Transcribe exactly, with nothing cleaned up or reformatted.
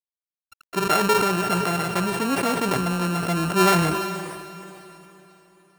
Untuk edukasi Nusantara, di sini saya tidak menggunakan bulan ya.